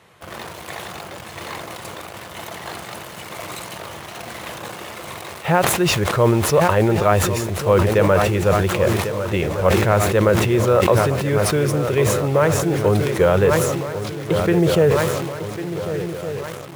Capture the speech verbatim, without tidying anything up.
Herzlich willkommen zur einunddreißigsten Folge der Malteser Blicke, dem Podcast der Malteser aus den Diözesen Dresden, Meißen und Görlitz. Ich bin Michael.